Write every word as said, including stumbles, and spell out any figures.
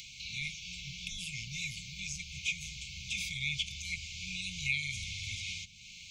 Bolsonaro é um executivo diferente, que está alinhado.